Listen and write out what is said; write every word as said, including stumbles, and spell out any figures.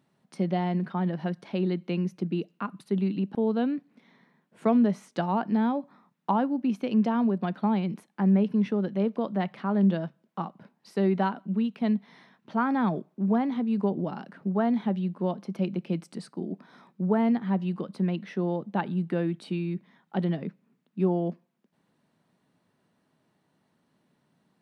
to then kind of have tailored things to be absolutely for them. From the start now, I will be sitting down with my clients and making sure that they've got their calendar up so that we can plan out, when have you got work? When have you got to take the kids to school? When have you got to make sure that you go to, I don't know, your